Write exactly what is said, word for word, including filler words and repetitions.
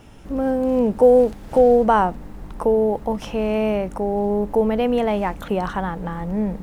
มึงกูกูแบบกูโอเคกูกูไม่ได้มีอะไรอยากเคลียร์ขนาดนั้น